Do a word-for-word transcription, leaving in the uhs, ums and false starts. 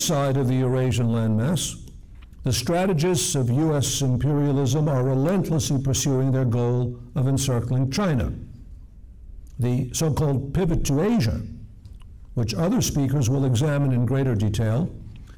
side of the Eurasian landmass, the strategists of U S imperialism are relentlessly pursuing their goal of encircling China. The so-called pivot to Asia, which other speakers will examine in greater detail,